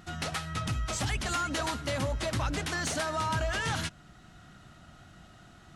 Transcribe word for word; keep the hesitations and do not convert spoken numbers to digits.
साइकिलां दे उत्ते होके भगत सवार।